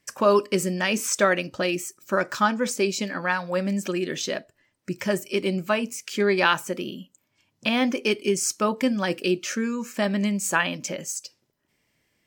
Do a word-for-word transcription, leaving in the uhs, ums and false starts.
This quote is a nice starting place for a conversation around women's leadership because it invites curiosity, and it is spoken like a true feminine scientist.